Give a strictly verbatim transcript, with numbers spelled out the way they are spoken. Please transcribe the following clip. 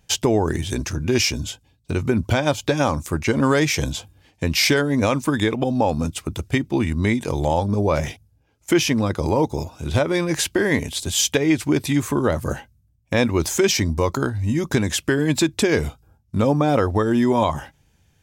stories and traditions that have been passed down for generations, and sharing unforgettable moments with the people you meet along the way. Fishing like a local is having an experience that stays with you forever. And with Fishing Booker, you can experience it too, no matter where you are.